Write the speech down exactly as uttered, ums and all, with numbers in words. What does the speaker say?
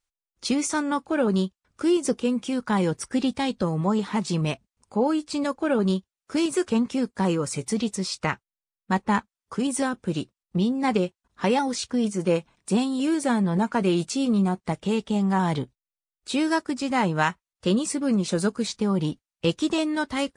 中さんの頃にクイズ研究会を作りたいと思い始め、高いちの頃にクイズ研究会を設立した。また、クイズアプリ、みんなで早押しクイズで全ユーザーの中でいちいになった経験がある。中学時代はテニス部に所属しており、駅伝の大